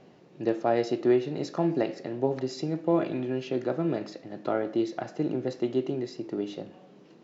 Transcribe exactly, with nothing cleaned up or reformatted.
the fire situation is complex and both the Singapore and Indonesian governments and authorities are still investigating the situation